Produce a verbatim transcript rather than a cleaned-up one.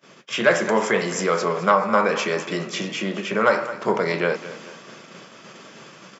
she likes to go free and easy also now now that she has been she she she don't like tour packages